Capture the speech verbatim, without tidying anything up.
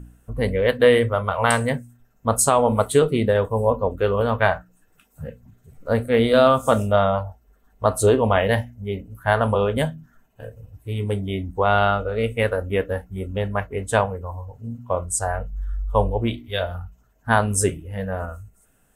thẻ nhớ ét đê và mạng LAN nhé. Mặt sau và mặt trước thì đều không có cổng kết nối nào cả. Đây, cái uh, phần uh, mặt dưới của máy này nhìn khá là mới nhé. Khi mình nhìn qua cái khe tản nhiệt này, nhìn bên mạch bên trong thì nó cũng còn sáng, không có bị uh, han rỉ hay là